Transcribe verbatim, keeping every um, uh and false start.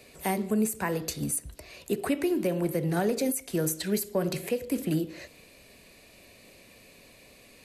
and municipalities, equipping them with the knowledge and skills to respond effectively